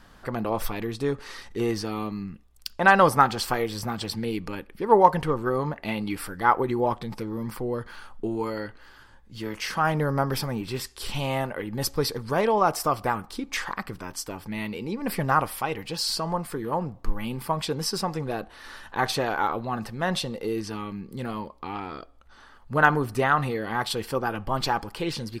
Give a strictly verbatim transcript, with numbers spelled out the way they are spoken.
recommend all fighters do is, um, and I know it's not just fighters, it's not just me, but if you ever walk into a room and you forgot what you walked into the room for, or you're trying to remember something you just can't, or you misplace it, write all that stuff down. Keep track of that stuff, man. And even if you're not a fighter, just someone for your own brain function. This is something that actually I, I wanted to mention is, um, you know, uh, when I moved down here, I actually filled out a bunch of applications